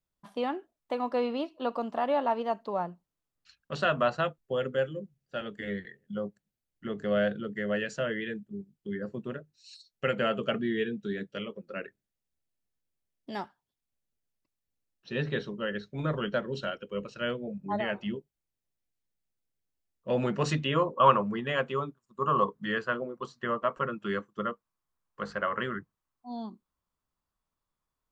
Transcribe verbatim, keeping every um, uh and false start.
tengo que vivir lo contrario a la vida actual. O sea, vas a poder verlo, o sea, lo que, lo, lo que va, lo que vayas a vivir en tu, tu vida futura, pero te va a tocar vivir en tu vida actual lo contrario. No, Sí, es que es, un- es como una ruleta rusa, te puede pasar algo muy claro, negativo o muy positivo, ah, bueno, muy negativo en tu futuro, lo vives algo muy positivo acá, pero en tu vida futura pues será horrible. mm,